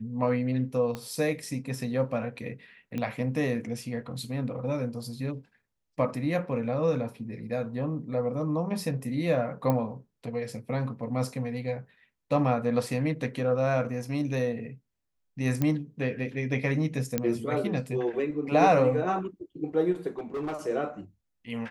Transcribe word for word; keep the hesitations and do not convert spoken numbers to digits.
movimientos sexy, qué sé yo, para que la gente le siga consumiendo, ¿verdad? Entonces yo partiría por el lado de la fidelidad. Yo, la verdad, no me sentiría cómodo, te voy a ser franco, por más que me diga, toma, de los cien mil te quiero dar diez mil de diez mil de, de, de, de cariñito este mes, mensuales, imagínate. O vengo un día que me Claro, diga, ah, mira, tu cumpleaños te compró un Maserati.